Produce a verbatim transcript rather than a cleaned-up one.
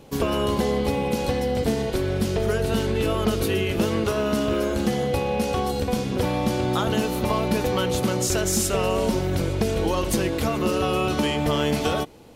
Says so, well, take cover behind the